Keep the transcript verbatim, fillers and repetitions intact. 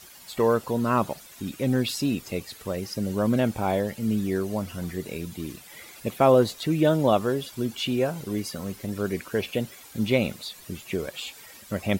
Historical novel. The Inner Sea takes place in the Roman Empire in the year one hundred A D. It follows two young lovers, Lucia, a recently converted Christian, and James, who's Jewish. Northampton